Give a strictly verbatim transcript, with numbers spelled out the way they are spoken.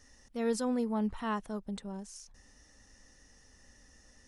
There is only one path open to us.